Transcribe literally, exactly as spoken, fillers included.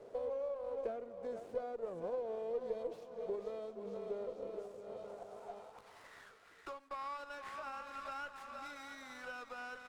درد سرهایش بلند است. دنبال خلوت می رود